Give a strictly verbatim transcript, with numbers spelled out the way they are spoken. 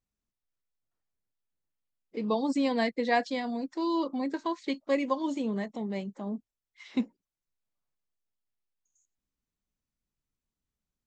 E bonzinho, né? Que já tinha muito, muito fanfic por ele bonzinho, né? Também. Então,